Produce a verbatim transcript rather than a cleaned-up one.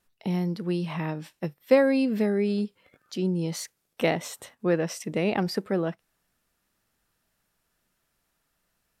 And we have a very, very genius guest with us today. I'm super lucky.